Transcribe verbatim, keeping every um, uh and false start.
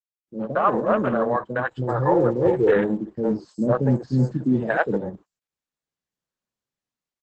About eleven, I walked back to my home and laid there because nothing seemed to be happening.